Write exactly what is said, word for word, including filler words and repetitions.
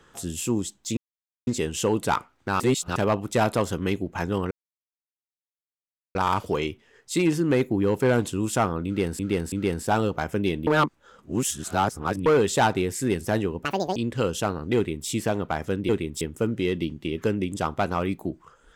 指数惊险收涨，那这些财报不佳造成美股盘中的拉回。星期四美股由费半指数上涨 零点零三二百分点，五十拉涨，威尔下跌 四点三九个百分点，英特尔上涨 六点七三个百分点， 六点减分别领跌跟领涨半导体股。